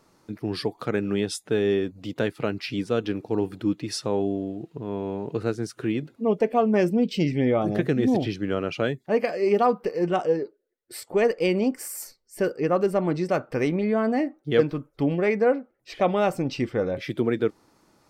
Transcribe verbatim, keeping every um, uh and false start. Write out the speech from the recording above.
într-un joc care nu este dita-i franciza, gen Call of Duty sau uh, Assassin's Creed. Nu, te calmezi, nu-i cinci milioane. Cred că nu, nu. este cinci milioane, așa-i? Adică erau la, Square Enix erau dezamăgiți la trei milioane yep. pentru Tomb Raider și cam ăla sunt cifrele. Și Tomb Raider